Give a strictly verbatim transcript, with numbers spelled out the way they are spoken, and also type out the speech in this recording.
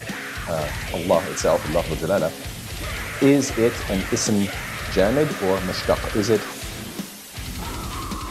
uh, Allah itself, Allah Jalalah, is it an ism jamid or mushtaq? Is it